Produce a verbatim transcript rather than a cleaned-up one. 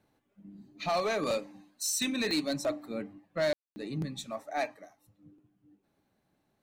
However, similar events occurred prior to the invention of aircraft.